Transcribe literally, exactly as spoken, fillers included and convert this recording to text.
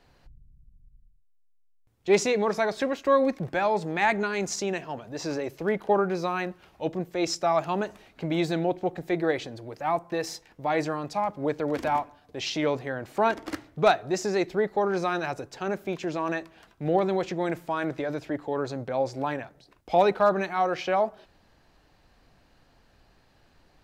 J C eight Motorcycle Superstore with Bell's Mag nine Cena helmet. This is a three-quarter design, open face style helmet. Can be used in multiple configurations without this visor on top, with or without the shield here in front. But this is a three-quarter design that has a ton of features on it, more than what you're going to find with the other three-quarters in Bell's lineups. Polycarbonate outer shell.